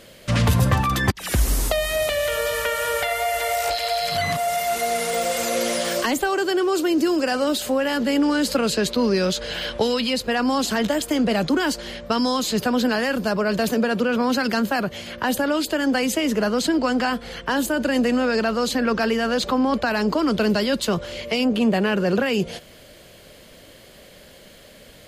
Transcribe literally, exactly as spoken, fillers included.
A esta hora tenemos veintiún grados fuera de nuestros estudios. Hoy esperamos altas temperaturas. Vamos, estamos en alerta por altas temperaturas. Vamos a alcanzar hasta los treinta y seis grados en Cuenca, hasta treinta y nueve grados en localidades como Tarancón o treinta y ocho en Quintanar del Rey.